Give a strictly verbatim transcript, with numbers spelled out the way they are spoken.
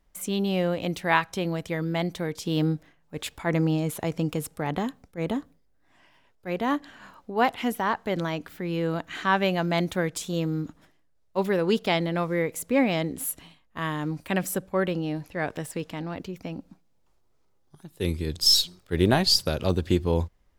Seen you interacting with your mentor team, which part of me is, I think, is Breda. Breda? Breda? What has that been like for you, having a mentor team over the weekend and over your experience, um, kind of supporting you throughout this weekend? What do you think? I think it's pretty nice that other people